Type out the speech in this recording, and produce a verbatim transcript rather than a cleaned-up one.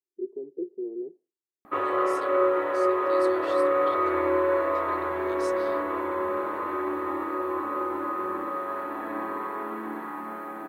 e como pessoa, né? Sim, com certeza, eu acho isso muito